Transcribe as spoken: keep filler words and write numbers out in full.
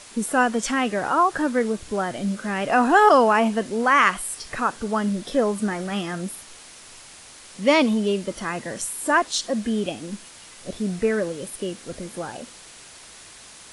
He saw the tiger all covered with blood, and he cried, "Oh-ho! I have at last caught the one who kills my lambs." Then he gave the tiger such a beating that he barely escaped with his life.